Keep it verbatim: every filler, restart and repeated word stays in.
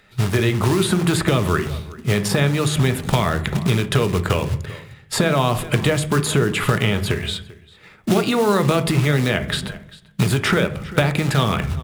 that a gruesome discovery at Samuel Smith Park in Etobicoke set off a desperate search for answers. What you are about to hear next is a trip back in time